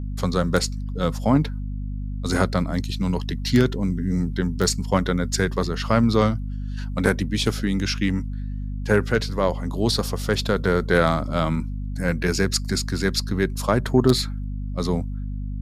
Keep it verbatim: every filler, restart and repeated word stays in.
von seinem besten äh, Freund. Also er hat dann eigentlich nur noch diktiert und dem besten Freund dann erzählt, was er schreiben soll. Und er hat die Bücher für ihn geschrieben. Terry Pratchett war auch ein großer Verfechter der, der, ähm, der, der, selbst, des selbstgewählten Freitodes. Also